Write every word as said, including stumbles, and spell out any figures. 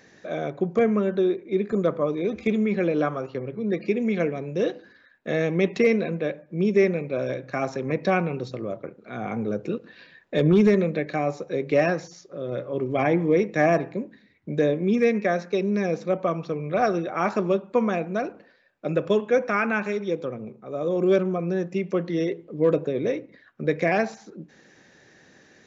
குப்பை மேடு இருக்கின்ற பகுதியில் கிருமிகள் எல்லாம் அதிகம் இருக்கும். இந்த கிருமிகள் வந்து மெத்தேன் என்ற மீதேன் என்ற காசை மெட்டான் என்று சொல்வார்கள் ஆங்கிலத்தில். மீதேன் என்ற காஸ் கேஸ் ஒரு வாயுவை தயாரிக்கும். இந்த மீதேன் கேஸுக்கு என்ன சிறப்பு அம்சம் என்றால் அது ஆக வெப்பமாக இருந்தால் அந்த பொருட்கள் தானாக எரிய தொடங்கும். அதாவது ஒருவரும் வந்து தீப்பெட்டியை போட தேவையில்லை, அந்த கேஸ்